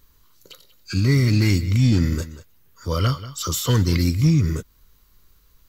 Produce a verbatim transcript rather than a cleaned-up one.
Les légumes. Voilà, ce sont des légumes.